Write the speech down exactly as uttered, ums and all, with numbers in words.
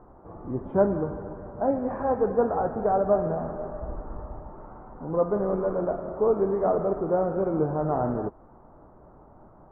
يتشلوا، اي حاجه تدل تيجي على بالنا، وربنا يقول لا لا لا، كل اللي يجي على بالكم ده غير اللي هنعمله.